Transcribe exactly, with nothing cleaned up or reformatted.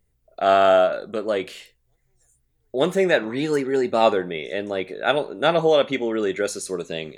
Uh, but like, one thing that really, really bothered me, and like, I don't, not a whole lot of people really address this sort of thing,